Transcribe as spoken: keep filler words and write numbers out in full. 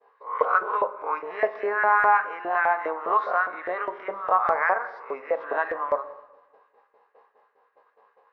Cuando hoy día queda en la nebulosa, primero quién va a pagar, hoy día es un año mejor.